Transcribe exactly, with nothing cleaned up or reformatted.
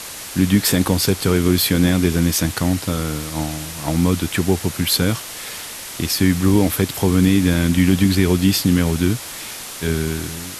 Le Duc, c'est un concept révolutionnaire des années cinquante euh, en, en mode turbopropulseur. Et ce hublot, en fait, provenait d'un, du Leduc zéro dix numéro deux. Euh,